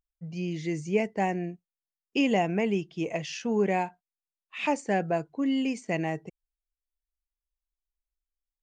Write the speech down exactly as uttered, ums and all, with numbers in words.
يؤدي جزية إلى ملك أشور حسب كل سنة.